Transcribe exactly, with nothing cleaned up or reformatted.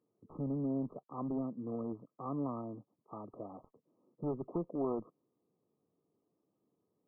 tuning in to Ambient Noise Online Podcast. Here's a quick word